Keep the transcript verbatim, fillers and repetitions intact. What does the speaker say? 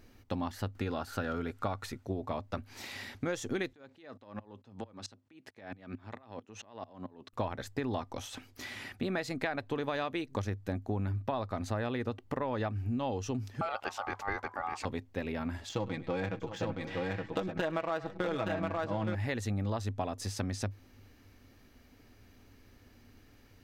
levottomassa tilassa jo yli kaksi kuukautta. Myös ylityökielto on ollut voimassa pitkään ja rahoitusala on ollut kahdesti lakossa. Viimeisin käänne tuli vajaa viikko sitten, kun palkansaajaliitot Pro ja Nousu sovittelijan sovintoehdotuksen. Toimittajamme Raisa Pöllänen on Helsingin Lasipalatsissa, missä